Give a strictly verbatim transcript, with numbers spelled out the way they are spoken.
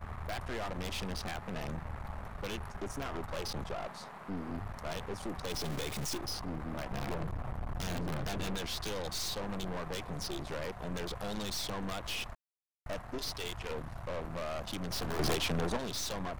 factory automation is happening, but it, it's not replacing jobs, mm-hmm. right? It's replacing vacancies mm-hmm. right now. And, and then there's still so many more vacancies, right? And there's only so much, at this stage of, of uh, human civilization, there's only so much